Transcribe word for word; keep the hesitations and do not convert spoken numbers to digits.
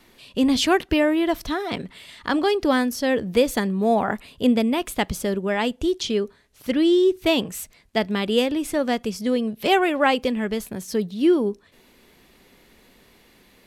in a short period of time? I'm going to answer this and more in the next episode, where I teach you three things that Marieli Silvetti is doing very right in her business so you